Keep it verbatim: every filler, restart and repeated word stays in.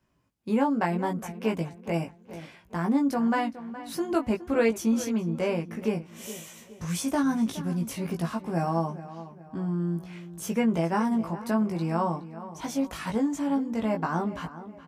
이런 말만 듣게 될 때 나는 정말 순도 백 퍼센트의 진심인데 그게 무시당하는 기분이 들기도 하고요. 음, 지금 내가 하는 걱정들이요. 사실 다른 사람들의 마음 받,